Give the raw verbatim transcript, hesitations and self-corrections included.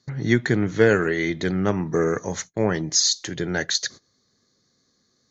You can vary the number of points to the next